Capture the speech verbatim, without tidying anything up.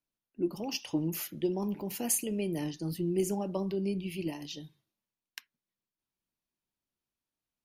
Le grand Schtroumpf demande qu'on fasse le ménage dans une maison abandonnée du village.